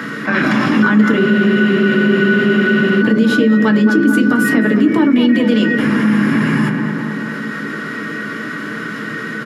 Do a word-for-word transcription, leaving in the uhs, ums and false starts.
අනුතරේ ප්‍රදේශයේම පදිංචි විසිපස් හැවිරිදි තරුණයින් දෙදෙනෙක්